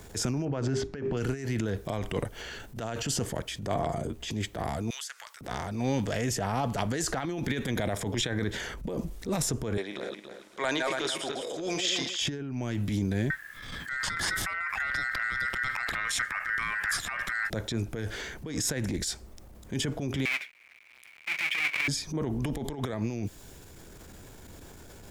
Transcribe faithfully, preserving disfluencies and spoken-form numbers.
Să nu mă bazez pe părerile altora. Da, ce să faci? Da, cine știu, da, nu se poate, da, nu, vezi, a, da, vezi că am eu un prieten care a făcut și a greșit. Bă, lasă părerile. Planifică-ți tu cum și cel mai bine. Accent pe, băi, side gigs. Încep cu un client. Mă rog, după program, nu...